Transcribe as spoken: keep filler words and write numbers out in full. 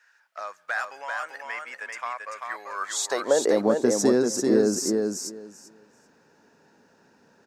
of Babylon. It may be the top of your statement, and what this is is is